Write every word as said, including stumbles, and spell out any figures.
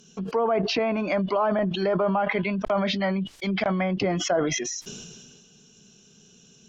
provide training, employment, labor market information, and income maintenance services.